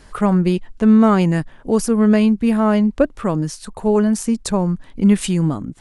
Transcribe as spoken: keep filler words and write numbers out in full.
Crombie, the miner, also remained behind but promised to call and see Tom in a few months.